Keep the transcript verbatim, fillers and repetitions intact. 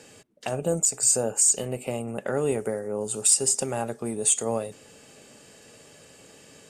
Evidence exists indicating that earlier burials were systematically destroyed.